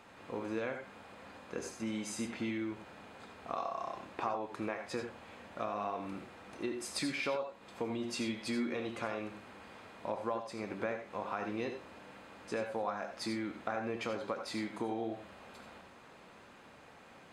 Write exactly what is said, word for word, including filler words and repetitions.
over there. That's the C P U uh, power connector. Um, it's too short for me to do any kind of routing at the back or hiding it. Therefore, I had to. I had no choice but to go